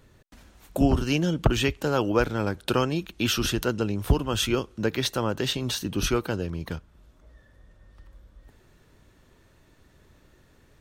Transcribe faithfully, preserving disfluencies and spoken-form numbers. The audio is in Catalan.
Coordina el projecte de Govern Electrònic i Societat de la Informació d'aquesta mateixa institució acadèmica.